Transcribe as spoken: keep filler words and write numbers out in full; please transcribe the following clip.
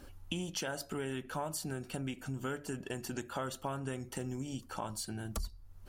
Each aspirated consonant can be converted into the corresponding tenuis consonant.